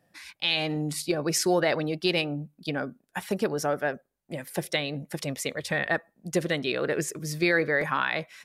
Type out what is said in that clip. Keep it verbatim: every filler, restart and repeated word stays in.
And, you know, we saw that when you're getting, you know, I think it was over, you know, fifteen percent return uh, dividend yield. It was, it was very, very high.